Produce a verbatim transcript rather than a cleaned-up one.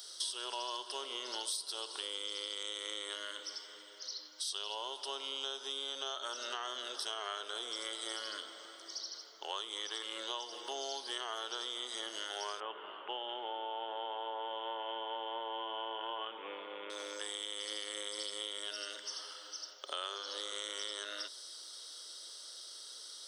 الصراط المستقيم صراط الذين أنعمت عليهم غير المغضوب عليهم ولا الضالين. آمين.